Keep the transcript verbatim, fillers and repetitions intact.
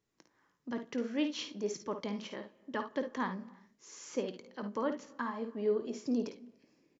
But to reach this potential, Doctor Thun said a bird's eye view is needed.